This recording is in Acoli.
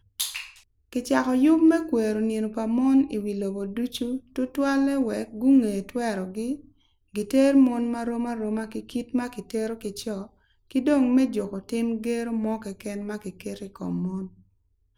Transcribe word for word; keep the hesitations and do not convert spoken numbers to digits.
Kicako yub me kwero nino pa mon i wi lobo ducu tutwalle wek gunge twerogi giter mon marom aroma ki kit ma kitero ki co ki dong me juko tim gero mo keken ma kiketo i kom mon.